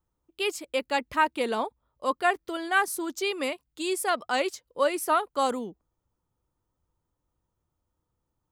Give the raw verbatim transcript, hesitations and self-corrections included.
किछु एकट्ठा कयलहुँ ओकर तुलना सूचीमे की सब अछि ओहिसँ करू।